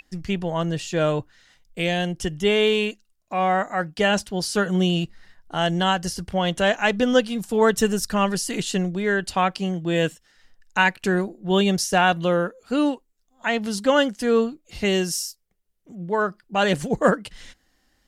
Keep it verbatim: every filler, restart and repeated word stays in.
people on the show. And today, our our guest will certainly uh, not disappoint. I, I've been looking forward to this conversation. We are talking with actor William Sadler, who I was going through his work, body of work,